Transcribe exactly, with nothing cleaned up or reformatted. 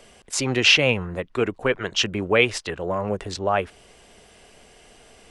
It seemed a shame that good equipment should be wasted along with his life.